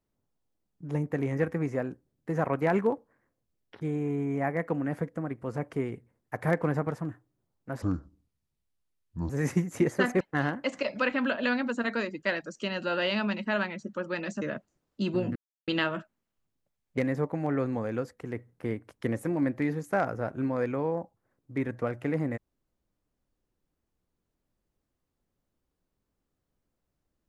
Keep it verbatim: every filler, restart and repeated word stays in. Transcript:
la inteligencia artificial desarrolle algo que haga como un efecto mariposa que acabe con esa persona. No sé. Sí, no. Entonces, sí, sí, eso sí. Exacto. Ajá. Es que, por ejemplo, le van a empezar a codificar, entonces quienes lo vayan a manejar van a decir, pues bueno, esa edad. Y boom, Ujú. combinado. Y en eso como los modelos que, le, que, que en este momento y eso está, o sea, el modelo virtual que le genera